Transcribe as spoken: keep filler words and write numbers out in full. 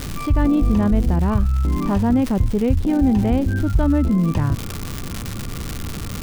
시간이 지남에 따라 자산의 가치를 키우는 데 초점을 둡니다.